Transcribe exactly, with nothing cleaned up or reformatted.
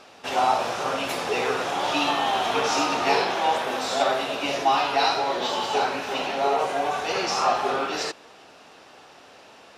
Job of turning their heat. You can see the Nationals starting to get lined out. She's starting to think about a fourth base. That third is